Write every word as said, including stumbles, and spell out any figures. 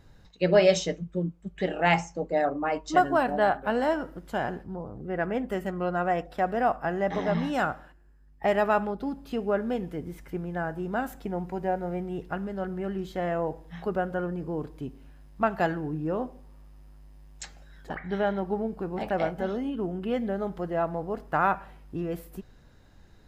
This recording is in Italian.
perché poi esce tutto, tutto il resto che ormai c'è Ma nel guarda, mondo. all'e- cioè, mo, veramente sembra una vecchia, però all'epoca Eh, mia eravamo tutti ugualmente discriminati. I maschi non potevano venire, almeno al mio liceo, coi pantaloni corti, manca a luglio. Cioè, dovevano comunque eh, portare i eh, pantaloni lunghi e noi non potevamo portare i vestiti.